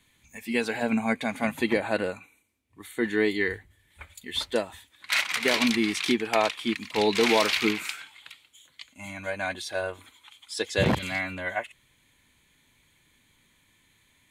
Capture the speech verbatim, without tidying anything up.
If you guys are having a hard time trying to figure out how to refrigerate your your stuff, I got one of these, keep it hot, keep them cold. They're waterproof, and right now I just have six eggs in there, and they're actually